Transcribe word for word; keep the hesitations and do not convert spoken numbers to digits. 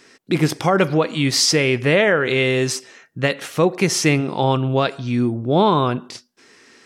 Because part of what you say there is that focusing on what you want